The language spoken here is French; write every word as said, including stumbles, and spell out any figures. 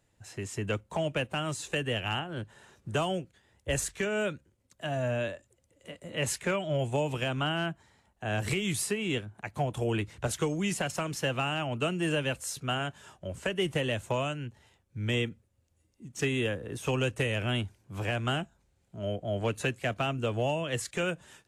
C'est, c'est de compétence fédérale. Donc, est-ce que euh, est-ce qu'on va vraiment euh, réussir à contrôler? Parce que oui, ça semble sévère, on donne des avertissements, on fait des téléphones, mais tu sais, euh, sur le terrain, vraiment, on, on va-tu être capable de voir? Est-ce que